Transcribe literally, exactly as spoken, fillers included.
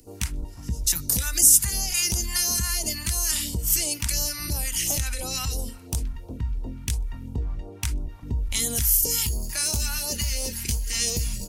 So got me stay tonight, and I think I might have it all. And I thank God every day.